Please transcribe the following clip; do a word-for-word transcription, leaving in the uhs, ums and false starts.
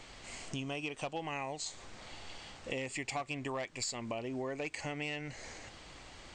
You may get a couple miles if you're talking direct to somebody. Where they come in